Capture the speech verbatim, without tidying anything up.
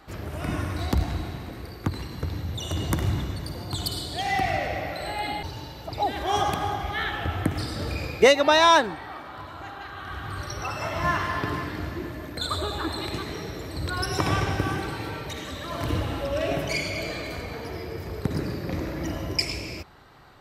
Okay, kabayan.